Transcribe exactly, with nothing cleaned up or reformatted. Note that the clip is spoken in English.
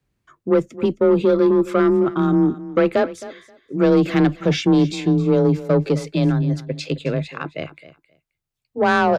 with people healing from um, breakups really kind of pushed me to really focus in on this particular topic. Wow,